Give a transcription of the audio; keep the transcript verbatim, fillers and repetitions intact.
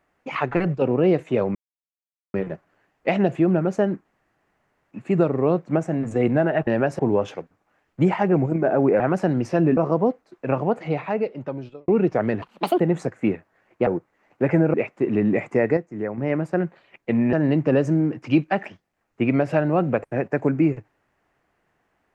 في حاجات ضروريه في يومنا. احنا في يومنا مثلا في ضرورات مثلا زي ان انا اكل مثلا واشرب. دي حاجه مهمه قوي، يعني مثلا مثال للرغبات. الرغبات هي حاجه انت مش ضروري تعملها بس انت نفسك فيها يعني. لكن الاحت... للاحتياجات اليوميه مثلا ان ان انت لازم تجيب اكل، تجيب مثلا وجبه تا- تاكل بيها.